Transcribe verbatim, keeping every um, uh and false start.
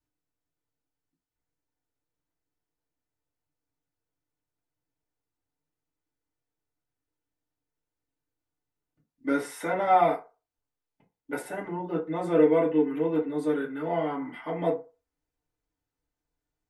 بس أنا بس أنا من وجهة نظري برضه من وجهة نظري إن هو محمد